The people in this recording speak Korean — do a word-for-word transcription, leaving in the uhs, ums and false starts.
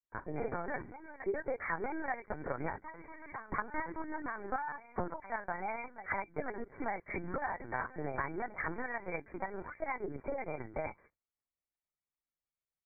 안에서는 이렇게 감염할 정도면 방탄소년단과 소속사 간의 갈등을 의심할 근거라든가 아니면 당연하게 비단이 확실하게 있어야 되는데